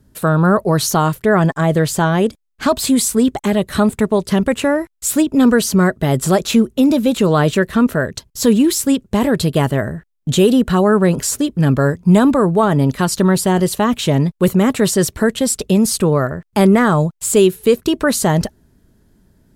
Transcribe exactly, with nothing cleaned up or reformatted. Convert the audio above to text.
Firmer or softer on either side? Helps you sleep at a comfortable temperature? Sleep Number smart beds let you individualize your comfort, so you sleep better together. J D Power ranks Sleep Number number one in customer satisfaction with mattresses purchased in-store. And now, save fifty percent